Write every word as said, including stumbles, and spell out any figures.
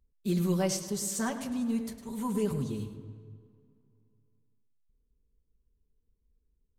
Il vous reste cinq minutes pour vous verrouiller.